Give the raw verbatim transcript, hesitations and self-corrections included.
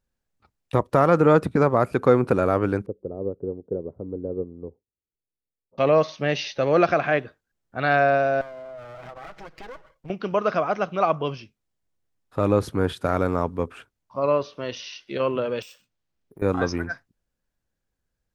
طب تعالى دلوقتي كده ابعت لي قائمة الالعاب اللي انت بتلعبها كده، ممكن ابقى احمل لعبة منهم. خلاص ماشي. طب اقول لك على حاجه. انا هبعت لك كده، ممكن برضك هبعت لك نلعب ببجي. خلاص ماشي، تعالى نلعب ببجي. خلاص ماشي، يلا يا باشا. يلا عايز بينا. حاجه؟